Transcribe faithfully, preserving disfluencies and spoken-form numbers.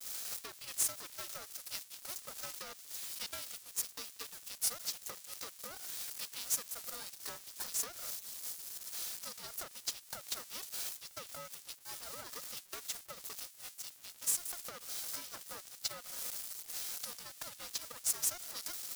Đặc biệt, xác định vai trò thực hiện nghị quyết của hai bên, hiện nay tình hình dịch bệnh đã được kiểm soát trên phạm vi toàn quốc, vì thế sản phẩm loại cần phải rút. Thủ tướng Phạm Minh Chính cũng cho biết, những ngày qua tình hình mưa lũ ở các tỉnh Nam Trung Bộ của Việt Nam diễn biến hết sức phức tạp, gây ngập lụt nghiêm trọng. Thủ tướng gửi lời chia buồn sâu sắc tới các